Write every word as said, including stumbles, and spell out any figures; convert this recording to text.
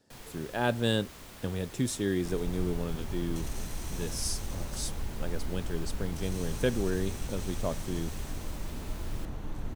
through Advent, and we had two series that we knew we wanted to do this, uh, I guess, winter, the spring, January, and February, as we talked through